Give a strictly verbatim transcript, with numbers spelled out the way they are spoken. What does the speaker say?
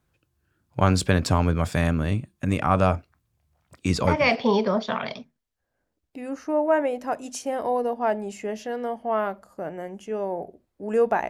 One, spending time with my family, and the other is 大 I 概便宜多少嘞？比如说外面一套一千欧的话，你学生的话可能就五六百